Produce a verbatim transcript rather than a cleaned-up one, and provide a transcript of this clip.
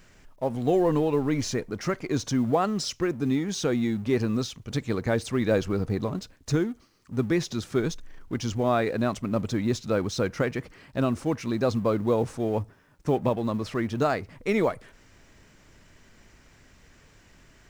of Law and Order Reset. The trick is to, one, spread the news so you get, in this particular case, three days' worth of headlines. Two, the best is first, which is why announcement number two yesterday was so tragic and unfortunately doesn't bode well for thought bubble number three today. Anyway,